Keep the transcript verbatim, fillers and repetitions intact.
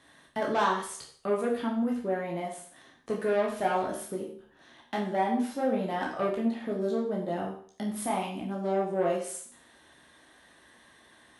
At last, overcome with weariness, the girl fell asleep, and then Florina opened her little window and sang in a low voice,